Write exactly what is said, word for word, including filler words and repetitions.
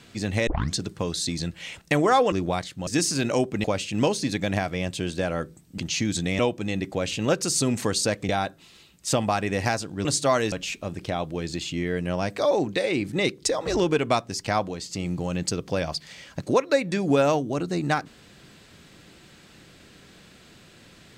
season, head into the postseason. And where I want to watch, this is an open question. Most of these are going to have answers that are you can choose an open-ended question. Let's assume for a second got somebody that hasn't really started much of the Cowboys this year, and they're like, oh, Dave, Nick, tell me a little bit about this Cowboys team going into the playoffs. Like, what do they do well? What do they not